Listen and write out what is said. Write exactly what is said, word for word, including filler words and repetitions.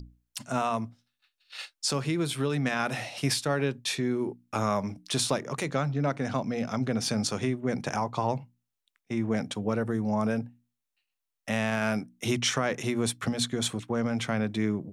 Um, so he was really mad. He started to um, just like, okay, God, you're not going to help me. I'm going to sin. So he went to alcohol. He went to whatever he wanted. And he tried, he was promiscuous with women, trying to do